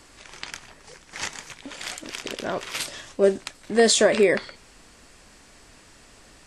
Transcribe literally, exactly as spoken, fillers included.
Get it out with this right here.